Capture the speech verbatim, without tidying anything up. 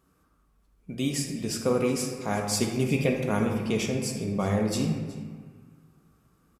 These discoveries had significant ramifications in biology.